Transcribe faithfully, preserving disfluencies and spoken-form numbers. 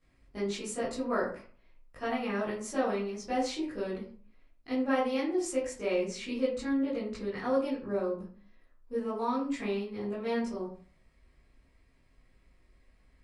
Then she set to work, cutting out and sewing as best she could, and by the end of six days she had turned it into an elegant robe, with a long train and a mantle.